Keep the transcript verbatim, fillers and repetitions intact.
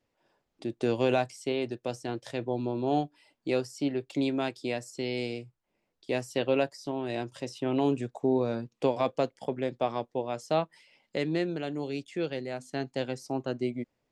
de te relaxer, de passer un très bon moment. Il y a aussi le climat qui est assez, qui est assez relaxant et impressionnant. Du coup, euh, tu n'auras pas de problème par rapport à ça. Et même la nourriture, elle est assez intéressante à déguster.